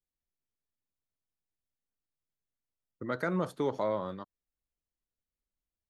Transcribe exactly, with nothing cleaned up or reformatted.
في مكان مفتوح، اه انا.